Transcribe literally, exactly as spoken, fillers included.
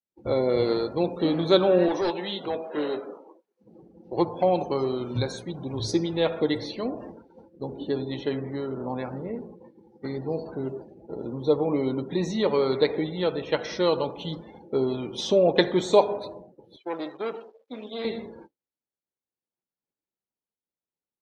Euh, donc euh, nous allons aujourd'hui donc euh, reprendre euh, la suite de nos séminaires collections, donc qui avait déjà eu lieu l'an dernier, et donc euh, nous avons le, le plaisir euh, d'accueillir des chercheurs donc qui euh, sont en quelque sorte sur les deux piliers